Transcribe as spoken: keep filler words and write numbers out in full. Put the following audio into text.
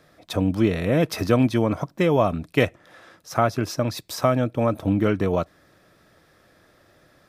정부의 재정 지원 확대와 함께 사실상 십사 년 동안 동결되어 왔